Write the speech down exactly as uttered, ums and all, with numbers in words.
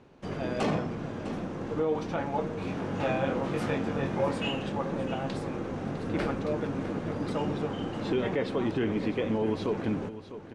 Um, we always try and work, uh, work as effectively as possible, and just work in advance and keep on top, and it's always up. So I guess what you're doing is you're getting all the sort of, all the sort of